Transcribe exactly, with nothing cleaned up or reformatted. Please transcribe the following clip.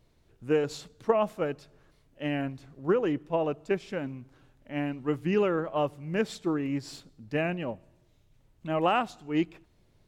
This prophet and really politician and revealer of mysteries, Daniel. Now last week,